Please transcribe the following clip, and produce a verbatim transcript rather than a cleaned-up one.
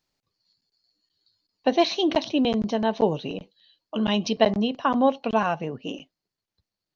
Byddech chi'n gallu mynd yna fory, ond mae'n dibynnu pa mor braf yw hi.